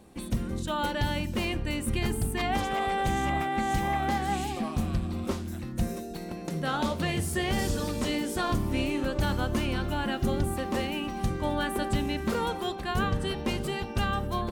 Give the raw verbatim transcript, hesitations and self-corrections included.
Chora e tenta esquecer. Talvez seja um desafio. Eu tava bem, agora você vem com essa de me provocar, de pedir pra